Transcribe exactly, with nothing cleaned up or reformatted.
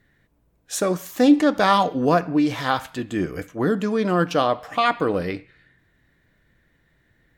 So think about what we have to do. If we're doing our job properly,